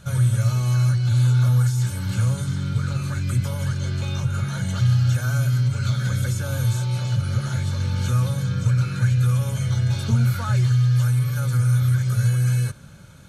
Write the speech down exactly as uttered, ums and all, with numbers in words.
Too fire.